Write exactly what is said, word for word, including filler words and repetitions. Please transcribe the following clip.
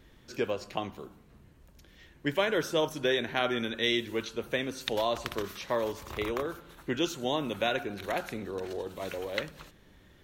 give us comfort. We find ourselves today inhabiting an age which the famous philosopher Charles Taylor, who just won the Vatican's Ratzinger Award, by the way,